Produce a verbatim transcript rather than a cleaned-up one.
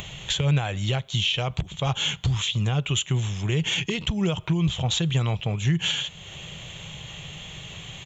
Alia, Kisha, Poufa, Poufina, tout ce que vous voulez, et tous leurs clones français bien entendu.